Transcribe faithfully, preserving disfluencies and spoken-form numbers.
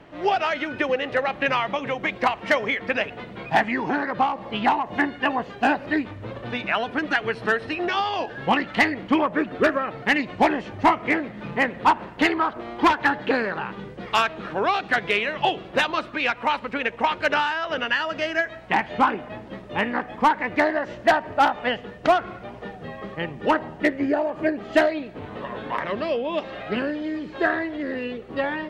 What are you doing interrupting our Mojo Big Top show here today? Have you heard about the elephant that was thirsty? The elephant that was thirsty? No! Well, he came to a big river, and he put his trunk in, and up came a crocodile. A crocodile? Oh, that must be a cross between a crocodile and an alligator? That's right. And the crocodile snapped off his trunk. And what did the elephant say? I don't know.